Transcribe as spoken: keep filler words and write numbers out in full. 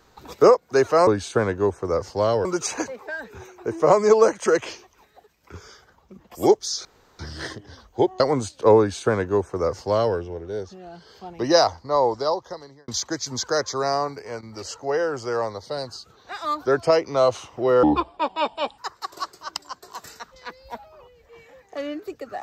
Oh, they found, he's trying to go for that flower. They found, they found the electric. Whoops. Whoop, that one's, oh, he's trying to go for that flower is what it is. Yeah, funny. But yeah, no, they'll come in here and scritch and scratch around, and the squares there on the fence, uh-oh, they're tight enough where... I didn't think of that.